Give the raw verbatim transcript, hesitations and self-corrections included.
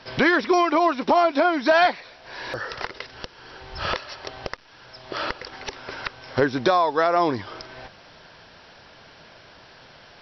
Deer's going towards the pontoon, Zach. There's a dog right on him.